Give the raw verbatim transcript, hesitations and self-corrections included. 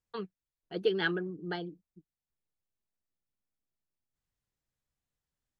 Ở chừng nào mình mày